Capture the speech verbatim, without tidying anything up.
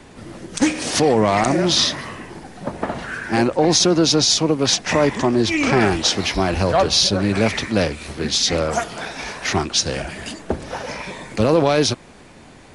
forearms. And also there's a sort of a stripe on his pants which might help us in the left leg of his uh, trunks there. But otherwise...